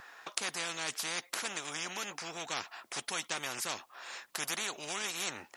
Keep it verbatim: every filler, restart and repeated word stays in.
어떻게 대응할지에 큰 의문 부호가 붙어 있다면서 그들이 올인